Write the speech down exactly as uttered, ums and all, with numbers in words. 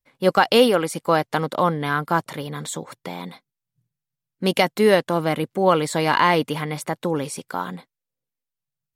joka ei olisi koettanut onneaan Katriinan suhteen. Mikä työtoveri, puoliso ja äiti hänestä tulisikaan.